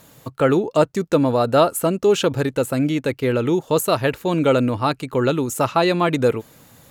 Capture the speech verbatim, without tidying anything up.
ಮಕ್ಕಳು ಅತ್ಯುತ್ತಮವಾದ, ಸಂತೋಷಭರಿತ ಸಂಗೀತ ಕೇಳಲು ಹೊಸ ಹೆಡ್ಫೋನ್ಗಳನ್ನು ಹಾಕಿಕೊಳ್ಳಲು ಸಹಾಯ ಮಾಡಿದರು.